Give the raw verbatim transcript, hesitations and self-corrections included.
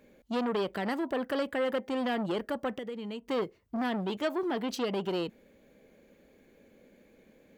என்னுடைய கனவு பல்கலைக்கழகத்தில் நான் ஏற்கப்பட்டதை நினைத்து நான் மிகவும் மகிழ்ச்சியடைகிறேன்.